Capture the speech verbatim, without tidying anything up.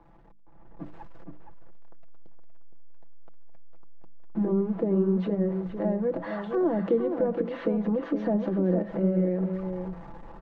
Não entende, é, é verdade. Ah, aquele próprio que fez muito sucesso agora, é...